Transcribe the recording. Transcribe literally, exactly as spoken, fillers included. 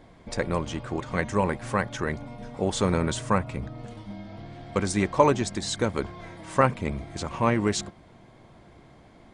technology called hydraulic fracturing, also known as fracking. But as the ecologists discovered, fracking is a high-risk